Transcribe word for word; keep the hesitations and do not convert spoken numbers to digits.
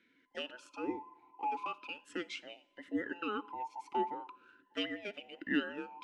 Later still, in the fifteenth century, before Europe was discovered, they were living in Ireland.